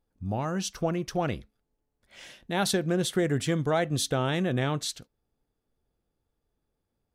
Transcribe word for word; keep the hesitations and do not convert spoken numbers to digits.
Mars twenty twenty. NASA Administrator Jim Bridenstine announced